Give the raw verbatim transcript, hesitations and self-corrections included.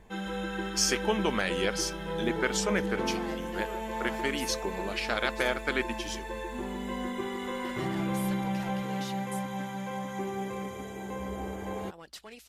Secondo Myers, le persone percettive preferiscono lasciare aperte le decisioni.